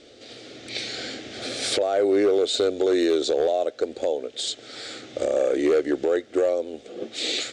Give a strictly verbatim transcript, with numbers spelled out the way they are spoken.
Flywheel assembly is a lot of components. Uh, you have your brake drum,